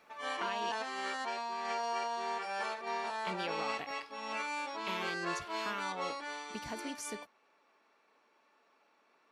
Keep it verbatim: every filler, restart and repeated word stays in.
I am the erotic, and how, because we've